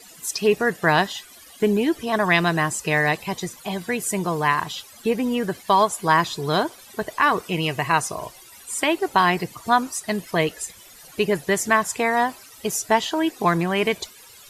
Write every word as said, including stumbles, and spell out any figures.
Its tapered brush, the new Panorama Mascara catches every single lash, giving you the false lash look without any of the hassle. Say goodbye to clumps and flakes because this mascara is specially formulated to